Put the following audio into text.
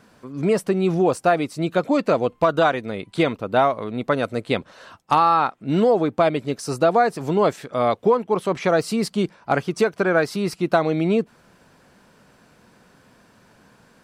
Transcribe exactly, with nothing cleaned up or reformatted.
вместо него ставить не какой-то вот подаренный кем-то, да, непонятно кем, а новый памятник создавать, вновь э, конкурс общероссийский, архитекторы российские там именит.